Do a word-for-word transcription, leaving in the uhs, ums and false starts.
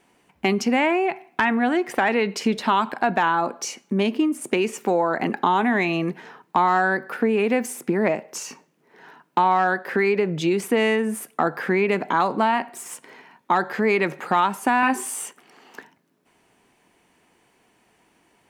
And today, I'm really excited to talk about making space for and honoring our creative spirit, our creative juices, our creative outlets, our creative process.